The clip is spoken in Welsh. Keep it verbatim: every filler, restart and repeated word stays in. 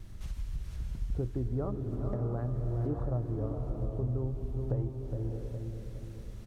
Rhybuddiodd Elen uwchraddio hwnnw beic.